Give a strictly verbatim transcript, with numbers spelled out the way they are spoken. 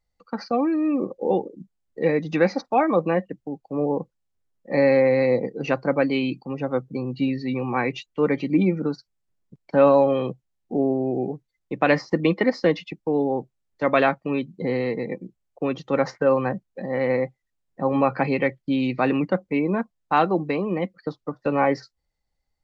educação ou, é, de diversas formas, né? Tipo, como é, eu já trabalhei como Java Aprendiz em uma editora de livros, então o, me parece ser bem interessante, tipo, trabalhar com, é, com editoração, né? É, é uma carreira que vale muito a pena, pagam bem, né? Porque os profissionais